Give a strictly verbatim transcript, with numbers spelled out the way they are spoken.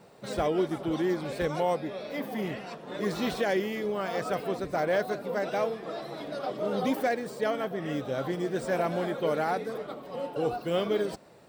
Saúde, turismo, CEMOB, enfim, existe aí uma, essa força-tarefa que vai dar um, um diferencial na avenida. A avenida será monitorada por câmeras.